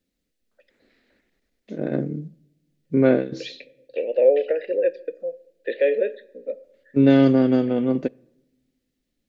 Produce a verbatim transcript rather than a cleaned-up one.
Ahm, mas Tem que voltar ao carro elétrico, então. Tens carro elétrico? Então. não, não, não, não, não tenho.